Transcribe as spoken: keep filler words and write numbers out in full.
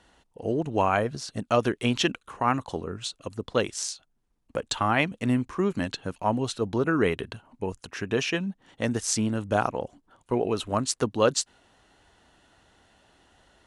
old wives, and other ancient chroniclers of the place. But time and improvement have almost obliterated both the tradition and the scene of battle, for what was once the blood